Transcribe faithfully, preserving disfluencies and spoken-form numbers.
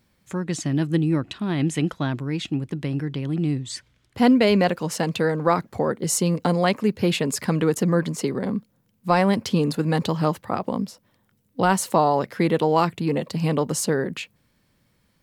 Ferguson of The New York Times in collaboration with the Bangor Daily News. Penn Bay Medical Center in Rockport is seeing unlikely patients come to its emergency room, violent teens with mental health problems. Last fall, it created a locked unit to handle the surge.